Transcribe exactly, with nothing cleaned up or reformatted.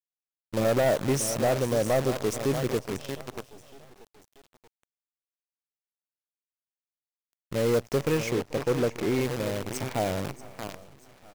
ما لا لسه بعد ما بعد التسطيب بتفرش. ما هي بتفرش وبتاخد لك ايه مساحة